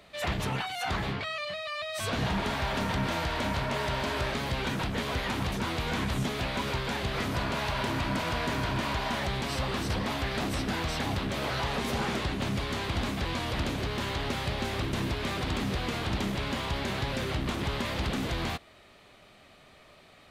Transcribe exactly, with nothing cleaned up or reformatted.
站出来！是的。